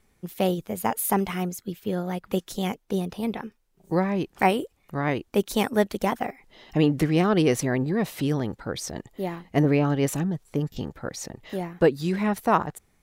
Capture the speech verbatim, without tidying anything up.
faith is that sometimes we feel like they can't be in tandem. Right. Right? Right. They can't live together. I mean, the reality is, Erin, you're a feeling person. Yeah. And the reality is I'm a thinking person. Yeah. But you have thoughts.